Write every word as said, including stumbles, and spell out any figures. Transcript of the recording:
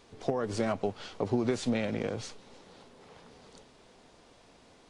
Poor example of who this man is.